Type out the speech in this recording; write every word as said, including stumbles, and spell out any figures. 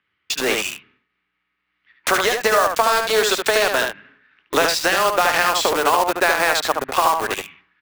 thee. For yet there are five years of famine, lest thou and thy household and all that thou hast come to poverty.